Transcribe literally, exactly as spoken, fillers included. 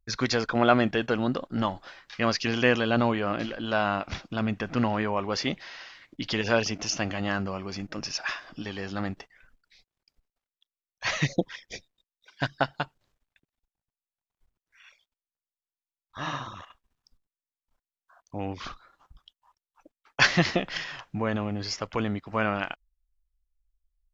¿Escuchas como la mente de todo el mundo? No. Digamos, quieres leerle la novio, la, la, la mente a tu novio o algo así, y quieres saber si te está engañando o algo así, entonces, ah, le lees la mente. Uf. Bueno, bueno, eso está polémico. Bueno,